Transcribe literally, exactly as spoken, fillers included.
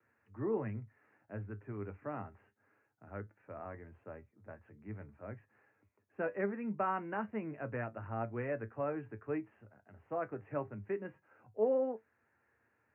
grueling as the Tour de France. I hope, for argument's sake, that's a given, folks. So everything bar nothing about the hardware, the clothes, the cleats, and a cyclist's health and fitness, all